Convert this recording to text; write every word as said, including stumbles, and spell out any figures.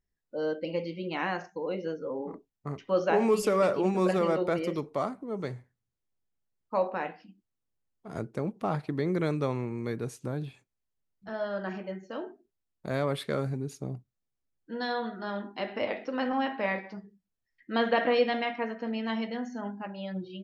ah, tem que adivinhar as coisas, ou Ah, tipo, O usar ficha museu é, o química para museu é perto resolver. do parque, meu bem? Qual parque? Ah, tem um parque bem grandão no meio da cidade. Ah, na Redenção? É, eu acho que é a Redenção. Não, não, é perto, mas não é perto. Mas dá pra ir na minha casa também na Redenção, caminhando.